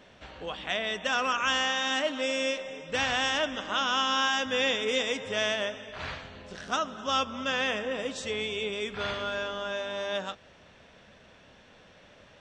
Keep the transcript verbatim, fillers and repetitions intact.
وحيدر علي دم حاميته تخضب مشيبه